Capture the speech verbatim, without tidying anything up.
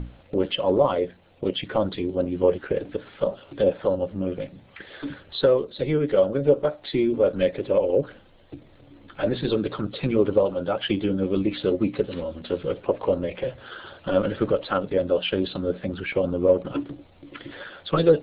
which are live, which you can't do when you've already created the, fil the film of moving. So, so here we go. I'm going to go back to webmaker dot org, and this is under continual development, actually doing a release a week at the moment of, of Popcorn Maker. Um, and if we've got time at the end, I'll show you some of the things which are on the roadmap. So I go